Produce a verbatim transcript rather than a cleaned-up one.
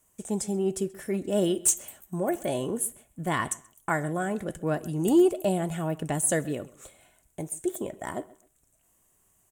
to continue to create more things that are aligned with what you need and how I can best serve you. And speaking of that,